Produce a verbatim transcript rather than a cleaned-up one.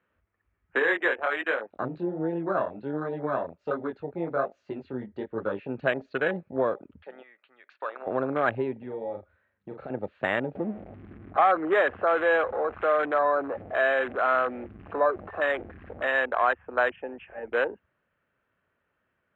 Very good. How are you doing? I'm doing really well. I'm doing really well. So we're talking about sensory deprivation tanks today. What can you can you explain what one of them are? I heard you're you're kind of a fan of them. Um, yeah. So they're also known as um, float tanks and isolation chambers.